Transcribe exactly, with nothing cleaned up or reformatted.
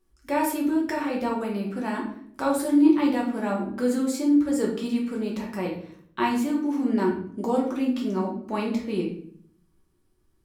गासैबो गाहाय दावबायनायफोरा गावसोरनि आयदाफोराव गोजौसिन फोजोबगिरिफोरनि थाखाय आइजो बुहुमनां गल्फ रेंकिंआव पइन्ट होयो।